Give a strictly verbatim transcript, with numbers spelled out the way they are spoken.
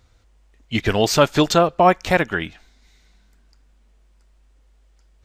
You can also filter by category.